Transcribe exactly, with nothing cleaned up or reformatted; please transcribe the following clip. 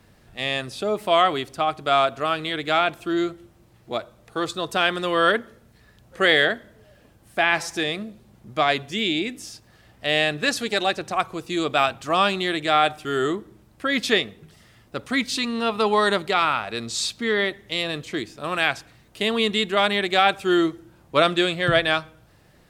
And so far, we've talked about drawing near to God through what? Personal time in the Word, prayer, fasting, by deeds. And this week, I'd like to talk with you about drawing near to God through preaching. The preaching of the Word of God in spirit and in truth. I want to ask, can we indeed draw near to God through what I'm doing here right now?